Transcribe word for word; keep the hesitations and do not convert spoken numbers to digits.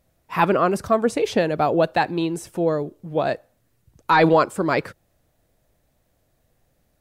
have an honest conversation about what that means for what I want for my career.